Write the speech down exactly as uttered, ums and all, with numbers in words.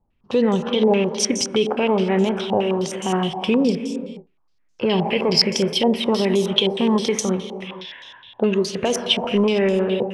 peu dans quel euh, type d'école on va mettre euh, sa fille. Et en fait, elle se questionne sur euh, l'éducation Montessori. Donc, je ne sais pas si tu connais euh,